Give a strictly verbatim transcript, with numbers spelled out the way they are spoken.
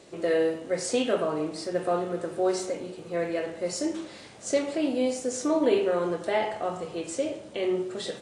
the receiver volume, so the volume of the voice that you can hear of the other person, simply use the small lever on the back of the headset and push it